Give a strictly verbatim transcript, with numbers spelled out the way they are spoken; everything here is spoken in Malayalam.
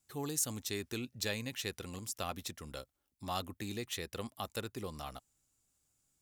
ഐഹോളെ സമുച്ചയത്തിൽ ജൈന ക്ഷേത്രങ്ങളും സ്ഥാപിച്ചിട്ടുണ്ട്, മാഗുട്ടിയിലെ ക്ഷേത്രം അത്തരത്തിലൊന്നാണ്.